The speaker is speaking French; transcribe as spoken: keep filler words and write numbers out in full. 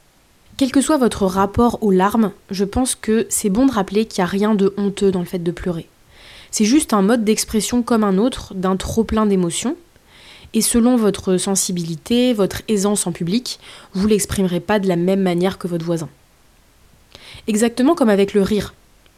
Quel que soit votre rapport aux larmes, je pense que c'est bon de rappeler qu'il n'y a rien de honteux dans le fait de pleurer. C'est juste un mode d'expression comme un autre d'un trop-plein d'émotions. Et selon votre sensibilité, votre aisance en public, vous ne l'exprimerez pas de la même manière que votre voisin. Exactement comme avec le rire.